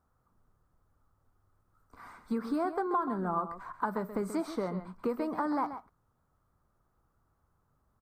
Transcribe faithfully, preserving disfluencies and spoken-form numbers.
You hear the monologue of a physician giving a lecture.